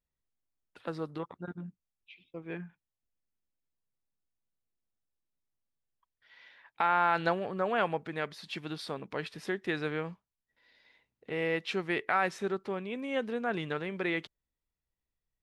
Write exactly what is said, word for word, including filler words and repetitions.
Atrasador, né? Deixa eu só ver. Ah, não, não é uma apneia obstrutiva do sono, pode ter certeza, viu? É, deixa eu ver. Ah, é serotonina e adrenalina. Eu lembrei aqui.